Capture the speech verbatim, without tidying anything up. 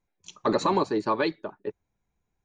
Aga samas ei saa väita, et